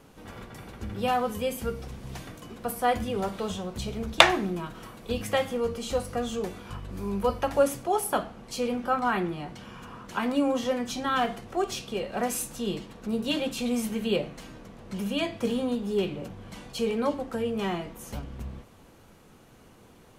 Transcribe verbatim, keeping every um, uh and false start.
Я вот здесь вот посадила тоже вот черенки у меня. И, кстати, вот еще скажу, вот такой способ черенкования, они уже начинают почки расти недели через две, две-три недели. Черенок укореняется.